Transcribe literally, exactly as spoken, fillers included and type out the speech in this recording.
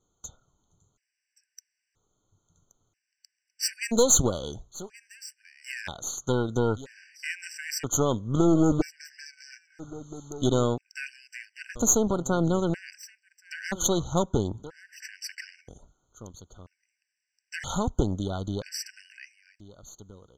In this way, so in this way, yes, they're they're yeah, Trump, blah, blah, blah, you know. At the same point in time, no, they're not actually helping Trump's economy, helping the idea of stability.